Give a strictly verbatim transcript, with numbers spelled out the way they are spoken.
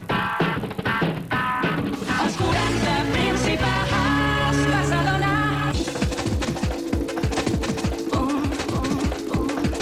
Oscurante principal, Barcelona.